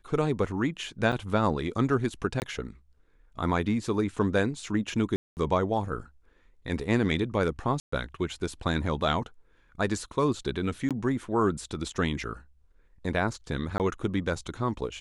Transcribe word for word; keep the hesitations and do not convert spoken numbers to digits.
Could I but reach that valley under his protection, I might easily from thence reach Nukuhiva by water, and animated by the prospect which this plan held out, I disclosed it in a few brief words to the stranger, and asked him how it could be best accomplished.